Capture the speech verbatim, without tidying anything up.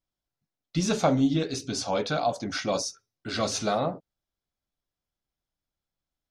Diese Familie ist bis heute auf dem Schloss Josselin